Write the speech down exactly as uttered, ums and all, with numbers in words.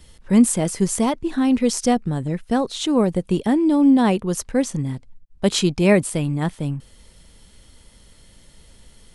Princess, who sat behind her stepmother, felt sure that the unknown knight was Percinet, but she dared say nothing.